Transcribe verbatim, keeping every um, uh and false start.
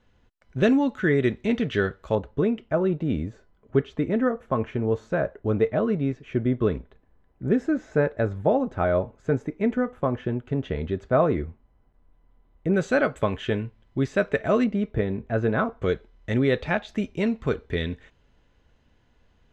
Then we'll create an integer called blink L E Ds, which the interrupt function will set when the L E Ds should be blinked. This is set as volatile since the interrupt function can change its value. In the setup function, we set the L E D pin as an output and we attach the input pin.